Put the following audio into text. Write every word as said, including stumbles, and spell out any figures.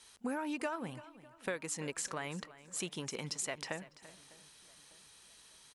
"Where are you going?" Ferguson exclaimed, seeking to intercept her.